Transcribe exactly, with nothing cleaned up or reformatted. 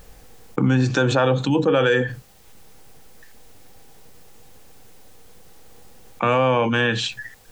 مش انت مش على الاخطبوط ولا على ايه؟ اه ماشي.